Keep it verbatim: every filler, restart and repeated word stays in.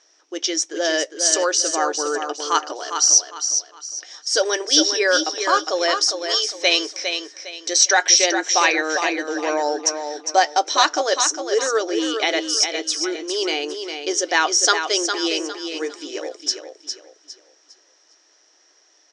which is the, which is the source of our word of our apocalypse. apocalypse. So when we so hear when we apocalypse, hear we think, think destruction, destruction fire, fire, end of the world. world. But apocalypse, apocalypse literally, literally, at its, at its root meaning, meaning, is about, is about something, something being, being revealed. revealed.